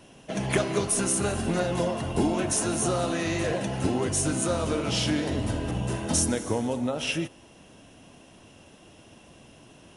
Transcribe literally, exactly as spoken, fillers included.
Kad god se sretnemo, uvek se zalije, uvek se završi s nekom od naših.